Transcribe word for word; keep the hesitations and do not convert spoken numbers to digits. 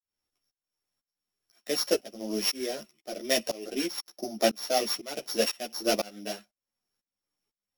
Aquesta tecnologia permet al R I F compensar els marcs deixats de banda.